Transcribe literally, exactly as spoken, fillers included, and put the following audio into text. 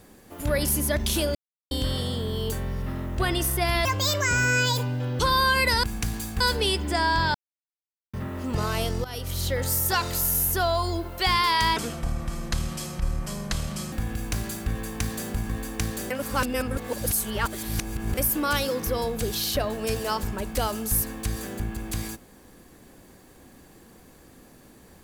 Braces are killing me. When he said, wide, part of, of me died. My life sure sucks so bad. And with my memorable history out, my smile's always showing off my gums.